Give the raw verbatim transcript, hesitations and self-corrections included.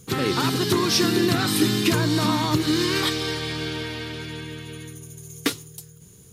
Après tout, je ne suis qu'un homme.